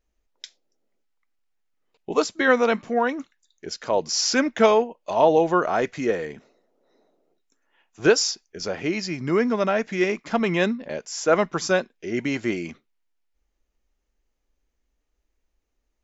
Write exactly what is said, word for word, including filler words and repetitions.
Well, this beer that I'm pouring is called Simcoe All Over I P A. This is a hazy New England I P A coming in at seven percent A B V.